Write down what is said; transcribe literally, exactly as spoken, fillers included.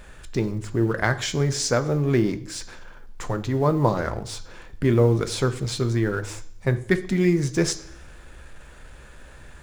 fifteenth, we were actually seven leagues, twenty-one miles, below the surface of the earth, and fifty leagues distant